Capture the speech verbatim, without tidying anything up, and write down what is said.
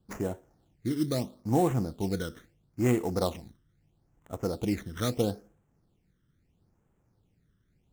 je iba, môžeme povedať, jej obrazom. A teda prísne vzaté,